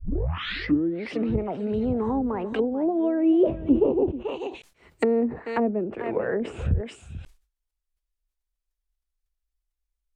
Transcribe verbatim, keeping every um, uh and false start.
Sure you can handle me in all my glory. uh, I've been through worse.